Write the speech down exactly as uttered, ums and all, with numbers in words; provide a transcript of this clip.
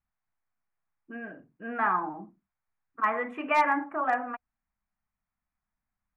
Hum, Não, mas eu te garanto que eu levo mais.